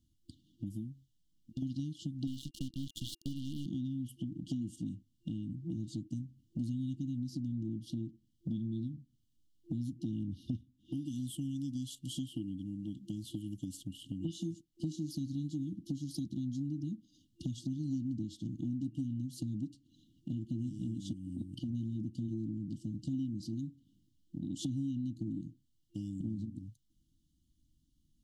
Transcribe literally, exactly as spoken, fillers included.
Hı hı. Burada çok değişik motor çeşitleri ve öne üstü keyifli. Yani gerçekten bu zamana kadar nasıl ben böyle bir şey bilmiyorum. Yazık da yani. Önce en son yine değişik bir şey söyledin. Önde ben sözünü kestim. Keşir, keşir satrancı var. Keşir satrancında da taşların yerini değiştiriyor. Önde pirinler sabit. Arkada yani şey, hmm. kenarlarda kareler vardır falan. Kareyi mesela şahın yerine koyuyor. Hmm.